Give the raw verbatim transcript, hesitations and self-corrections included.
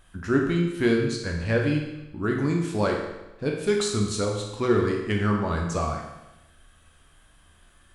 Drooping fins and heavy, wriggling flight had fixed themselves clearly in her mind's eye.